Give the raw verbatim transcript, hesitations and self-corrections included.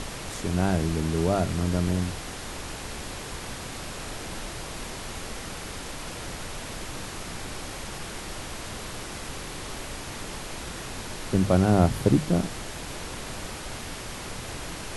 funcional del lugar, ¿no? También. Empanada frita.